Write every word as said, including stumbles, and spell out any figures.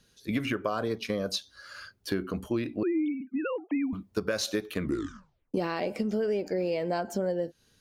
It gives your body a chance to completely, you know, be the best it can be. Yeah, I completely agree. And that's one of the